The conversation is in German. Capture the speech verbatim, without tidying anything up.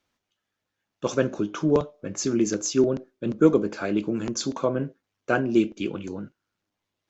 Doch wenn Kultur, wenn Zivilisation, wenn Bürgerbeteiligung hinzukommen, dann lebt die Union.